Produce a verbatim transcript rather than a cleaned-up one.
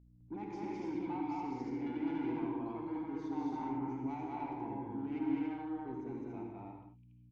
Mexican pop singer Emmanuel covered the song with live album Manuel with Zaza.